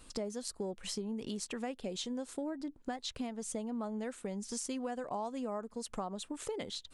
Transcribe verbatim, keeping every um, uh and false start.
days of school preceding the Easter vacation, the four did much canvassing among their friends to see whether all the articles promised were finished.